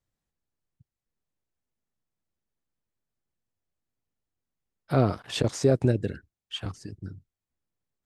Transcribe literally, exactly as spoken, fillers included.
اه، شخصيات نادرة. شخصيات نادرة.